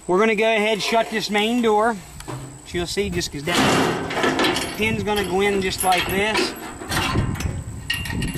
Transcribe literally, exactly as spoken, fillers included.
We're going to go ahead and shut this main door. So you'll see just because that pin's going to go in just like this.